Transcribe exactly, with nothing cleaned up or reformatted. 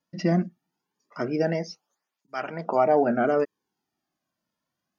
Udaletxean, agidanez, barneko arauen arabera,